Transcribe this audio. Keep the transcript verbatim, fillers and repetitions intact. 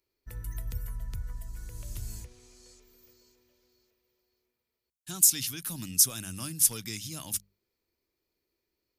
Herzlich willkommen zu einer neuen Folge hier auf